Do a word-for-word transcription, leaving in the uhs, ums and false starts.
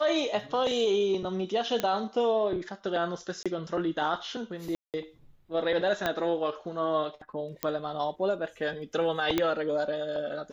poi, e poi non mi piace tanto il fatto che hanno spesso i controlli touch, quindi vorrei vedere se ne trovo qualcuno con quelle manopole, perché mi trovo meglio a regolare la